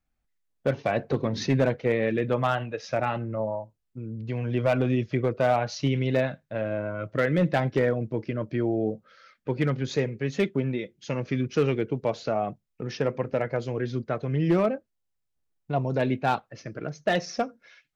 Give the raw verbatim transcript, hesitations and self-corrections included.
Perfetto, considera che le domande saranno mh, di un livello di difficoltà simile, eh, probabilmente anche un pochino più, un pochino più semplice, quindi sono fiducioso che tu possa riuscire a portare a casa un risultato migliore. La modalità è sempre la stessa.